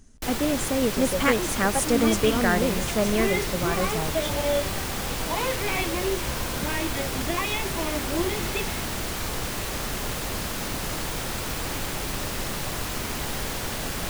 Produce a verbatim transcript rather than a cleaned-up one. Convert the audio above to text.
I dare say it. Miss Patton's house stood in a big garden which ran nearly to the water's edge.